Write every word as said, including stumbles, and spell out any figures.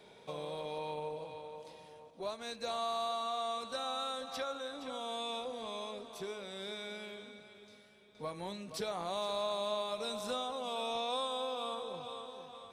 ومداد كلماته ومنتهى رضاه